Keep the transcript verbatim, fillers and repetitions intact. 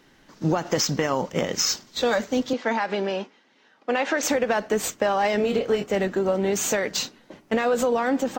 what this bill is. Sure. Thank you for having me. When I first heard about this bill, I immediately did a Google News search, and I was alarmed to find